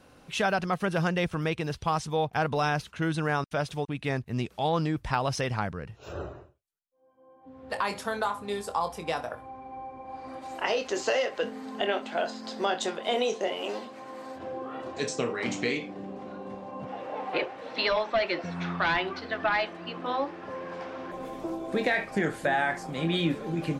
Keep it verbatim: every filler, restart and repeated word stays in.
Shout out to my friends at Hyundai for making this possible. I had a blast cruising around the festival weekend in the all-new Palisade Hybrid. I turned off news altogether. I hate to say it, but I don't trust much of anything. It's the rage bait. It feels like it's trying to divide people. If we got clear facts, maybe we could